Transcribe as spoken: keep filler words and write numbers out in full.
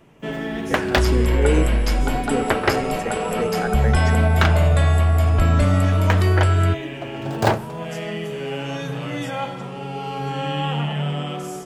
As you wade into the amazing adventure.